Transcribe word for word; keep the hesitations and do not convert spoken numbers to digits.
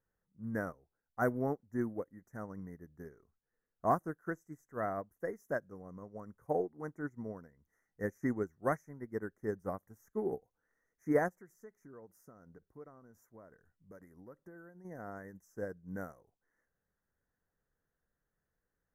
No, I won't do what you're telling me to do. Author Christy Straub faced that dilemma one cold winter's morning as she was rushing to get her kids off to school. She asked her six-year-old son to put on his sweater, but he looked her in the eye and said no.